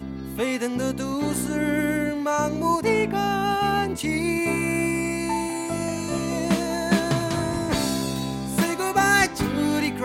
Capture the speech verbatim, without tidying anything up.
沸腾的都市，盲目的感情。Say goodbye to the